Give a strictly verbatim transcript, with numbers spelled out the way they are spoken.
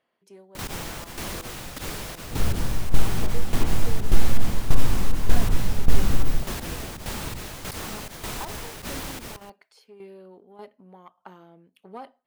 deal with also thinking back to what mo- um what